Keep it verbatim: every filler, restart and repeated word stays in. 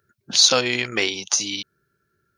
須未至